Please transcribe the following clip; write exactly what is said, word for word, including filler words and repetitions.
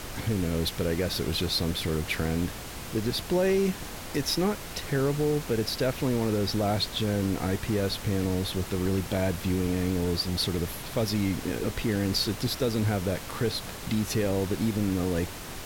who knows, but I guess it was just some sort of trend. The display, it's not terrible, but it's definitely one of those last-gen I P S panels with the really bad viewing angles and sort of the fuzzy appearance. It just doesn't have that crisp detail that even the, like,